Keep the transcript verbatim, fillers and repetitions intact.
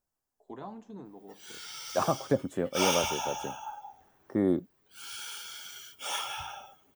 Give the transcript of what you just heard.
고량주는 먹어봤어요. 아 고량주요? 예 맞아요 맞아요. 그